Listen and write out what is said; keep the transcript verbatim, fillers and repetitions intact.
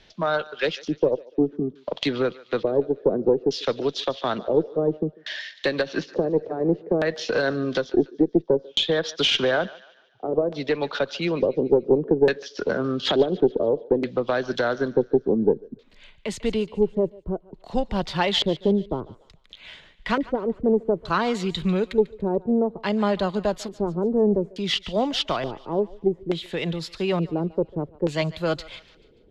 mal rechtssicher auch prüfen, ob die Be Beweise für ein solches Verbotsverfahren ausreichen. Denn das ist keine Kleinigkeit, ähm, das ist wirklich das schärfste Schwert. Aber die Demokratie und auch unser Grundgesetz ähm, verlangt es auch, wenn die Beweise da sind, dass wir es umsetzen. S P D-Co-Parteichefin Baas. Kanzleramtsminister Frey sieht Möglichkeiten, noch einmal darüber zu verhandeln, dass die Stromsteuer ausschließlich für Industrie und Landwirtschaft gesenkt wird.